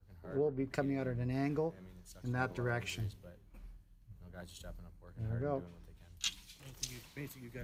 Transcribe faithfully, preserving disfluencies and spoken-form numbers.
We'll be coming out at an angle I mean, in that direction. Ways, but you know, guys are stepping up, working there hard, and doing what they can. I think you, basically you got